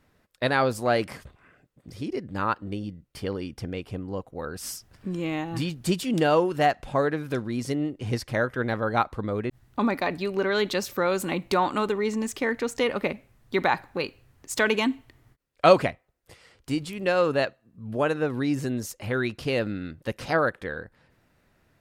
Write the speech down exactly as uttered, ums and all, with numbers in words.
And I was like, he did not need Tilly to make him look worse. Yeah. Did, did you know that part of the reason his character never got promoted? Oh my God, you literally just froze and I don't know the reason his character stayed. Okay, you're back. Wait, start again. Okay. Did you know that one of the reasons Harry Kim, the character,